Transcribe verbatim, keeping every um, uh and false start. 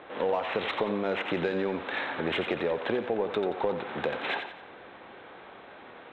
laserskom skidanju visokih dioptrije, pogotovo kod dece.